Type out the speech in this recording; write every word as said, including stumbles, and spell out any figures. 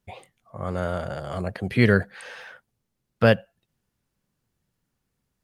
on a on a computer, but